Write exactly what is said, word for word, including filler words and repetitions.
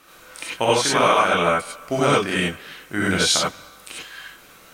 olla sillä lähellä, että puheltiin yhdessä.